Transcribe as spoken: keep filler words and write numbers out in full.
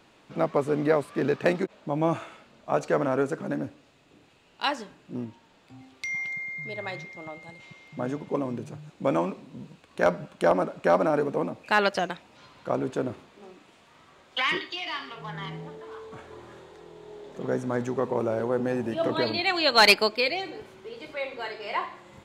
इतना पसंद गया उसके लिए थैंक यू। मामा आज क्या बना रहे हो ऐसे खाने में? आज मेरा माइजू को लाऊं थाली माइजू को लाऊं देचा बनाऊं क्या क्या क्या बना रहे हो बताओ ना? कालो चना कालो चना तो गाइस माइजू का कॉल आया हुआ है मैं देखता हूं क्या वो ये गरेको के रे पेंट गरेको हेरा